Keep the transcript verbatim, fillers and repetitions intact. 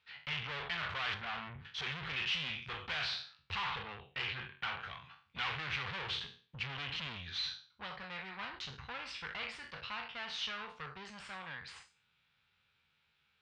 and grow Enterprise Mountain so you can achieve the best possible exit outcome. Now here's your host, Julie Keys. Welcome everyone to Poised for Exit, the podcast show for business owners.